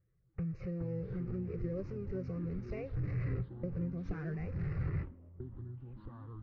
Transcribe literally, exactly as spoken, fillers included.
until, if you're listening to this on Wednesday, open until Saturday. Open until Saturday.